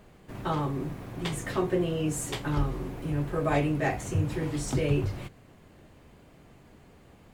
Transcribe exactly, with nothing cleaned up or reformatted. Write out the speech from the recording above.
um, these companies, um, you know, providing vaccine through the state.